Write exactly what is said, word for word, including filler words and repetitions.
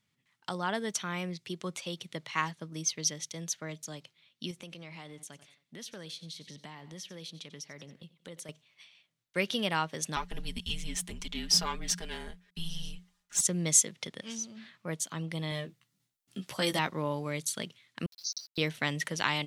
A lot of the times people take the path of least resistance where it's like you think in your head it's like this relationship is bad, this relationship is hurting me. But it's like breaking it off is not going to be the easiest thing to do. So I'm just going to be submissive to this, mm-hmm. where it's I'm going to play that role where it's like I'm your friends because I